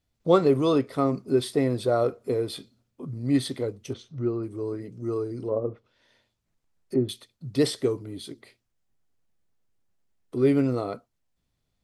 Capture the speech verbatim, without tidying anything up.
One that really come that stands out as music I just really, really, really love is disco music. Believe it or not.